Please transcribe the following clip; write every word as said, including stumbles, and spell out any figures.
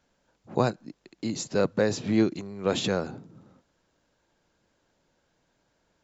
what is the best view in Russia